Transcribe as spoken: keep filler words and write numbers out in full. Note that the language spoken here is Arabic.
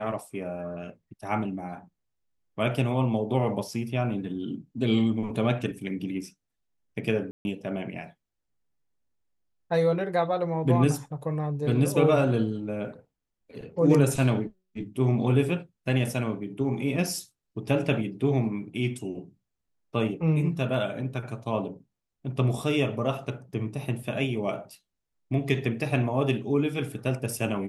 يعرف ي- يتعامل معاه. ولكن هو الموضوع بسيط يعني لل- للمتمكن في الإنجليزي، فكده الدنيا تمام يعني. ايوه، نرجع بقى لموضوعنا. بالنسبة احنا كنا عند بالنسبة بقى الاو. للأولى او ليفل. ثانوي بيدوهم أو ليفل، تانية ثانوي بيدوهم إي إس، وتالتة بيدوهم إي تو. طيب امم. أنت بقى أنت كطالب، أنت مخير براحتك تمتحن في أي وقت. ممكن تمتحن مواد الأو ليفل في تالتة ثانوي